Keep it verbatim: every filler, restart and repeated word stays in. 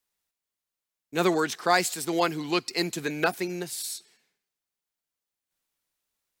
In other words, Christ is the one who looked into the nothingness